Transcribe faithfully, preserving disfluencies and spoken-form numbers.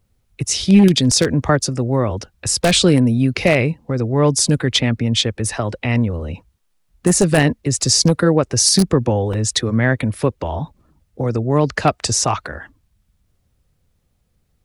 It's huge in certain parts of the world, especially in the U K, where the World Snooker Championship is held annually. This event is to snooker what the Super Bowl is to American football, or the World Cup to soccer.